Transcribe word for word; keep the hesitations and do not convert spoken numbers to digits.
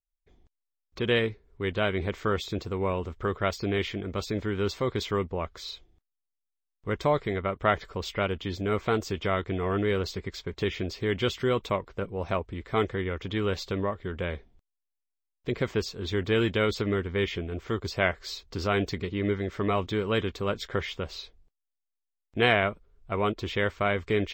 Today, we're diving headfirst into the world of procrastination and busting through those focus roadblocks. We're talking about practical strategies, no fancy jargon or unrealistic expectations here, just real talk that will help you conquer your to-do list and rock your day. Think of this as your daily dose of motivation and focus hacks designed to get you moving from I'll do it later to let's crush this. Now, I want to share five game